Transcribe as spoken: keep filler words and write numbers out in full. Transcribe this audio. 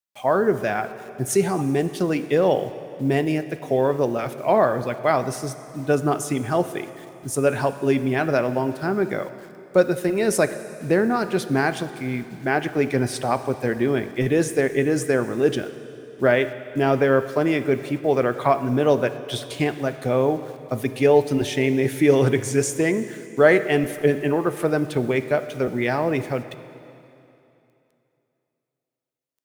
part of that and see how mentally ill many at the core of the left are. I was like, wow, this is does not seem healthy. And so that helped lead me out of that a long time ago. But the thing is, like, they're not just magically magically going to stop what they're doing. It is their it is their religion, right? Now, there are plenty of good people that are caught in the middle that just can't let go of the guilt and the shame they feel at existing, right? And in order for them to wake up to the reality of how